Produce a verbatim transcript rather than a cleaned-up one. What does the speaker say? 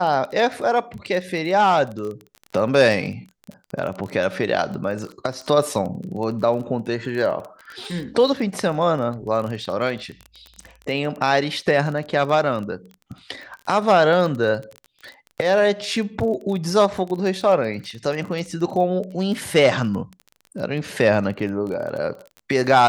Ah, era porque é feriado? Também. Era porque era feriado, mas a situação, vou dar um contexto geral. Hum. Todo fim de semana, lá no restaurante, tem a área externa, que é a varanda. A varanda era tipo o desafogo do restaurante, também conhecido como o inferno. Era um inferno aquele lugar, era pegado.